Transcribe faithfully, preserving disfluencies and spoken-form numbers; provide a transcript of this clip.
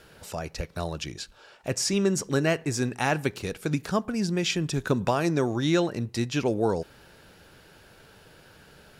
technologies. At Siemens, Lynette is an advocate for the company's mission to combine the real and digital world.